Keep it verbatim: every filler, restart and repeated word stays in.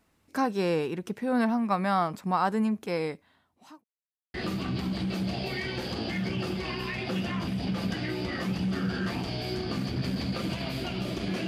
하게 이렇게 표현을 한 거면 정말 아드님께 확